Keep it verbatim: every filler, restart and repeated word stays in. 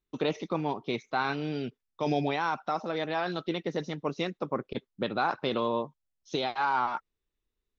¿tú crees que como que están como muy adaptados a la vida real? No tiene que ser cien por ciento porque, ¿verdad? Pero sea